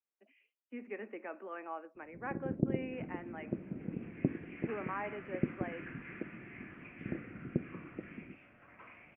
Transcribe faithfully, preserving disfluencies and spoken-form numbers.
he's going to think I'm blowing all of his money recklessly, and, like, who am I to just, like,